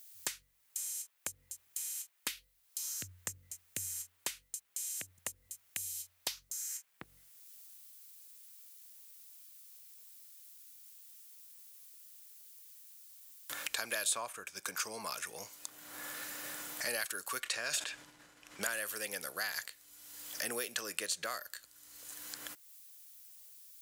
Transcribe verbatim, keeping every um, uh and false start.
Time to add software to the control module, and after a quick test, mount everything in the rack and wait until it gets dark.